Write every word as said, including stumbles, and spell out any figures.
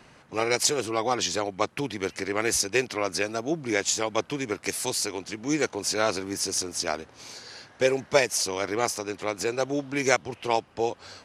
Una relazione sulla quale ci siamo battuti perché rimanesse dentro l'azienda pubblica e ci siamo battuti perché fosse contribuita e considerata servizio essenziale. Per un pezzo è rimasta dentro l'azienda pubblica, purtroppo